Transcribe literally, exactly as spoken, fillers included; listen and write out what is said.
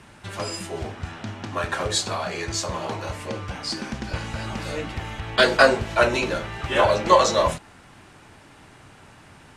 vote for my co-star Ian Somerhalder for Best Actor. And, uh, and, and, and Nina, yeah. not, as, not as an after.